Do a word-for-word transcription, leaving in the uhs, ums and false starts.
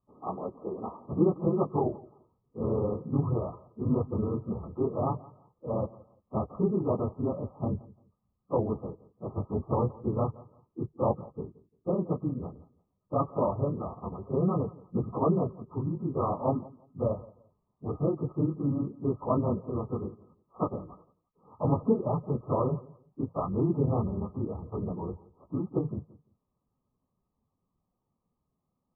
amerikaner. Og det jeg tænker på øh, nu her, inden jeg skal mødes med ham, det er, at der er kritikere, der siger, at han for U S A, altså Saint-Louis spiller et dobbeltspil. Bag gardinerne, der forhandler amerikanerne med de grønlandske politikere om, hvad U S A kan tilbyde, hvis Grønland eller så vil fra Danmark. Og måske er Saint-Louis ikke bare med i det her, men måske er han på en eller anden måde stilspidsen.